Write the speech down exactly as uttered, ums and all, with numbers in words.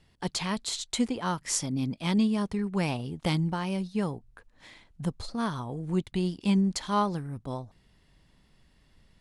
Attached to the oxen in any other way than by a yoke, the plough would be intolerable.